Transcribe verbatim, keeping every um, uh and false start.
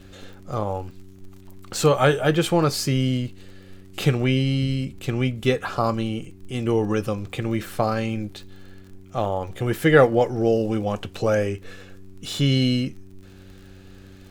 Um, so I, I just want to see, can we can we get Hami into a rhythm? Can we find, um, can we figure out what role we want to play? He